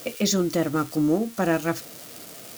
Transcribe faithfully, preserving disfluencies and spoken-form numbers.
És un terme comú per a referir